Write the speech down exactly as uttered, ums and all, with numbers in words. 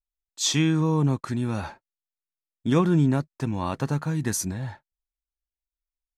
中央の国は夜になっても暖かいですね。